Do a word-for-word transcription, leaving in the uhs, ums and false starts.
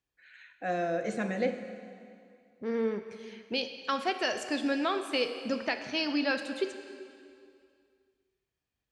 Heu et ça m'allait. Mmh. Mais en fait, ce que je me demande, c'est donc tu as créé We Love tout de suite?